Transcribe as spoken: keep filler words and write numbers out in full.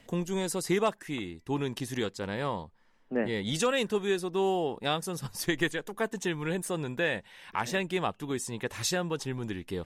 공중에서 세 바퀴 도는 기술이었잖아요. 네. 예, 이전의 인터뷰에서도 양학선 선수에게 제가 똑같은 질문을 했었는데 아시안 게임 앞두고 있으니까 다시 한번 질문 드릴게요.